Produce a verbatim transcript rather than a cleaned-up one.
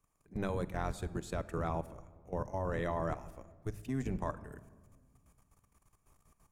renoic acid receptor alpha, or R A R alpha, with fusion partners.